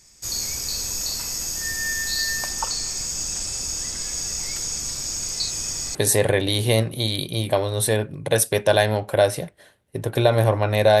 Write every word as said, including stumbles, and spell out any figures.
Pues se reeligen y, y digamos no se respeta la democracia. Siento que la mejor manera